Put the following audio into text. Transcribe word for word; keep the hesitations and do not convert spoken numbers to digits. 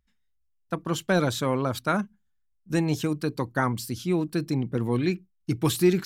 τα προσπέρασε όλα αυτά. Δεν είχε ούτε το camp στοιχείο, ούτε την υπερβολή. Υποστήριξε